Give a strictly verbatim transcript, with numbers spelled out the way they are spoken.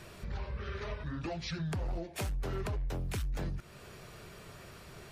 Don't you know?